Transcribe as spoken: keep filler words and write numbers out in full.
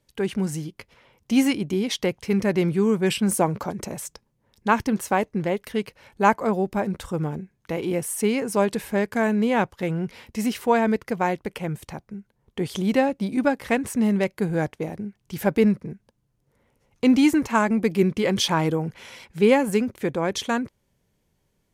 durch Musik. Diese Idee steckt hinter dem Eurovision Song Contest. Nach dem Zweiten Weltkrieg lag Europa in Trümmern. Der E S C sollte Völker näher bringen, die sich vorher mit Gewalt bekämpft hatten. Durch Lieder, die über Grenzen hinweg gehört werden, die verbinden. In diesen Tagen beginnt die Entscheidung. Wer singt für Deutschland?